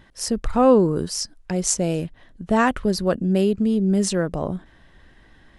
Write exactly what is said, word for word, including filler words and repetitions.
Suppose, I say, that was what made me miserable.